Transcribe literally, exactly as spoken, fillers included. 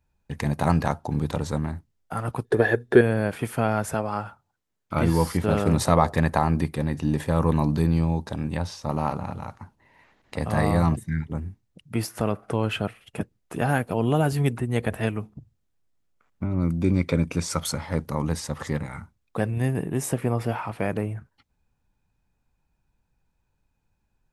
اللي كانت عندي على الكمبيوتر زمان. انا كنت بحب فيفا سبعة. ايوه، بيس فيفا ألفين وسبعة كانت عندي، كانت اللي فيها رونالدينيو، كان يس لا لا لا، كانت ايام اه فعلا. بيس تلتاشر كانت، يا والله العظيم الدنيا كانت حلوه. الدنيا كانت لسه بصحتها ولسه بخيرها. كان لسه في نصيحة فعليا.